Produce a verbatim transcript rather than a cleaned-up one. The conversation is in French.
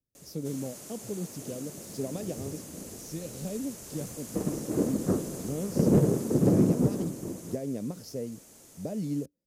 Personnellement impronosticable. C'est normal, il y a un... C'est Rennes qui affronte Reims, gagne à Paris, gagne à Marseille, bat Lille.